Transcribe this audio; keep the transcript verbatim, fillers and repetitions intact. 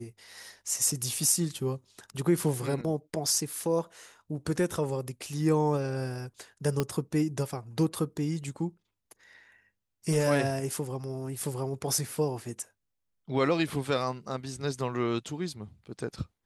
c'est c'est difficile, tu vois. Du coup, il faut Mm. vraiment penser fort ou peut-être avoir des clients euh, d'un autre pays, d'enfin d'autres pays, du coup. Et Ouais. euh, il faut vraiment, il faut vraiment penser fort, en fait. Ou alors il faut faire un, un business dans le tourisme, peut-être.